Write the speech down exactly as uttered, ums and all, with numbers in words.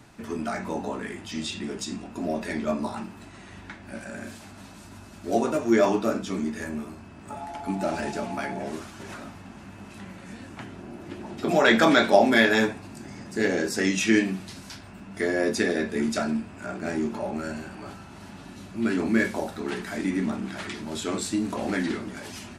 潘大哥過嚟主持呢個節目，咁我聽咗一晚，誒、呃，我覺得會有好多人中意聽咯，咁但係就唔係我咯。咁我哋今日講咩咧？即係四川嘅即係地震啊，梗係要講啦，係嘛？咁啊用咩角度嚟睇呢啲問題？我想先講一樣嘢。